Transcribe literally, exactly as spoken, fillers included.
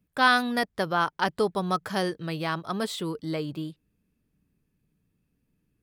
ꯀꯥꯡ ꯅꯠꯇꯕ ꯑꯇꯣꯞꯄ ꯃꯈꯜ ꯃꯌꯥꯝ ꯑꯃꯁꯨ ꯂꯩꯔꯤ꯫